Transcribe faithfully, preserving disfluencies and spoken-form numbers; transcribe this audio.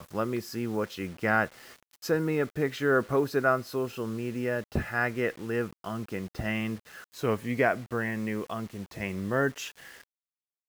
Let me see what you got. Send me a picture or post it on social media. Tag it Live Uncontained. So if you got brand new Uncontained merch,